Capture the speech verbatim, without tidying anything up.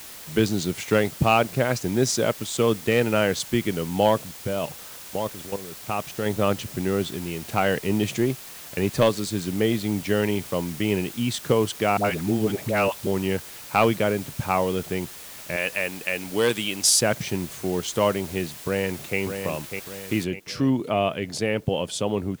Business of Strength podcast. In this episode, Dan and I are speaking to Mark Bell. Mark is one of the top strength entrepreneurs in the entire industry, and he tells us his amazing journey from being an East Coast guy to moving to California, how he got into powerlifting, and, and, and where the inception for starting his brand came from. He's a true uh, example of someone who